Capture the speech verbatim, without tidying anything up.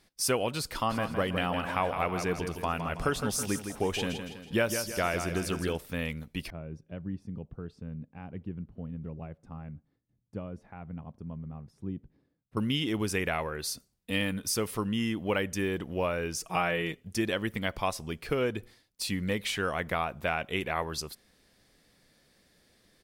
So I'll just comment right now on how I was able to find my personal sleep quotient. Yes, guys, it is a real thing because every single person at a given point in their lifetime does have an optimum amount of sleep. For me, it was eight hours. And so for me, what I did was I did everything I possibly could to make sure I got that eight hours of